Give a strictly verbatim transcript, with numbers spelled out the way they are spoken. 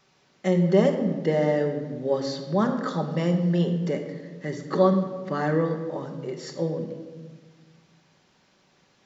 And then there was one comment made that has gone viral on its own.